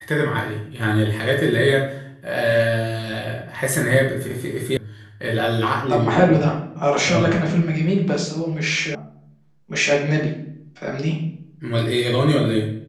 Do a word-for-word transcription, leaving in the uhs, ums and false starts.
احترم عقلي، يعني الحاجات اللي هي آه، احس ان هي في في في العقل. طب ما حلو ده، ارشح لك انا فيلم جميل بس هو مش مش اجنبي، فاهمني؟ امال ايه، ايراني ولا ايه؟